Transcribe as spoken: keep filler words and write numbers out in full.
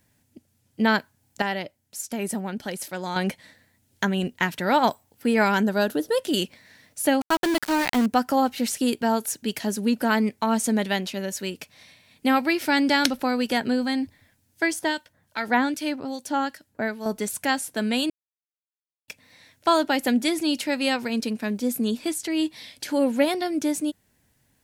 Not that it stays in one place for long. I mean, after all, we are on the road with Mickey. So hop in the car and buckle up your seat belts because we've got an awesome adventure this week. Now, a brief rundown before we get moving. First up, our roundtable talk where we'll discuss the main followed by some Disney trivia ranging from Disney history to a random Disney